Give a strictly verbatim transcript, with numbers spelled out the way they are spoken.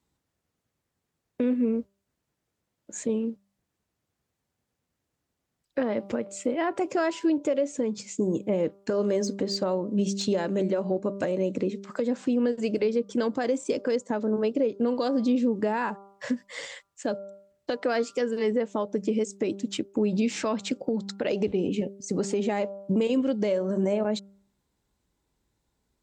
Uhum, sim. É, pode ser. Até que eu acho interessante, assim, é, pelo menos o pessoal vestir a melhor roupa pra ir na igreja, porque eu já fui em umas igrejas que não parecia que eu estava numa igreja. Não gosto de julgar, só, só que eu acho que às vezes é falta de respeito, tipo, ir de short curto pra igreja. Se você já é membro dela, né? Eu acho.